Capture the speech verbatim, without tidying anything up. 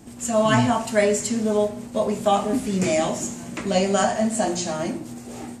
So I helped raise two little, what we thought were females, Layla and Sunshine.